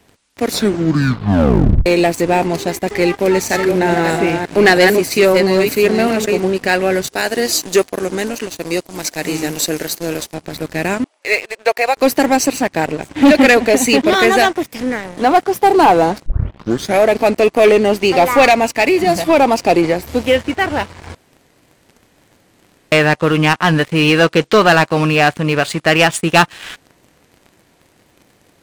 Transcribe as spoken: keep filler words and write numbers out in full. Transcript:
por seguridad. Eh, las llevamos hasta que el cole saque una, sí. una decisión muy firme o nos comunica algo a los padres. Yo por lo menos los envío con mascarilla, no sé el resto de los papás lo que harán. Eh, lo que va a costar va a ser sacarla. Yo creo que sí, porque no, no ya... va a costar nada. ¿No va a costar nada? Pues ahora en cuanto el cole nos diga Hola. fuera mascarillas, fuera mascarillas. ¿Tú quieres quitarla? Da Coruña han decidido que toda la comunidad universitaria siga